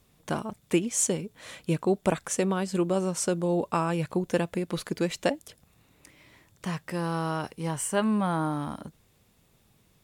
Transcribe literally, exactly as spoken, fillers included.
Ta ty jsi, jakou praxi máš zhruba za sebou a jakou terapii poskytuješ teď? Tak já jsem